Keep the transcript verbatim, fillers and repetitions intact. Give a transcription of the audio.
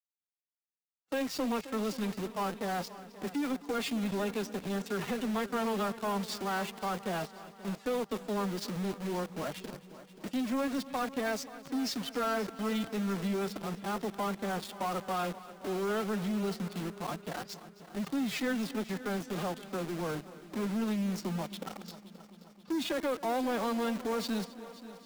Thanks so much for listening to the podcast. If you have a question you'd like us to answer, head to mikereynolds.com slash podcast and fill out the form to submit your question. If you enjoyed this podcast, please subscribe, rate, and review us on Apple Podcasts, Spotify, or wherever you listen to your podcast. And please share this with your friends to help spread the word. It would really mean so much to us. Please check out all my online courses